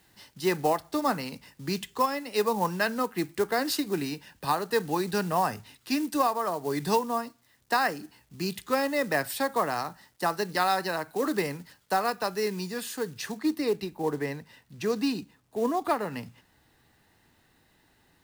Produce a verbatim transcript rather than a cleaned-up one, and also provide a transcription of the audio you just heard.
যে বর্তমানে বিটকয়েন এবং অন্যান্য ক্রিপ্টোকারেন্সিগুলি ভারতে বৈধ নয়, কিন্তু আবার অবৈধও নয়। তাই বিটকয়েনে ব্যবসা করা যাদের যারা যারা করবেন তারা তাদের নিজস্ব ঝুঁকিতে এটি করবেন। যদি কোনো কারণে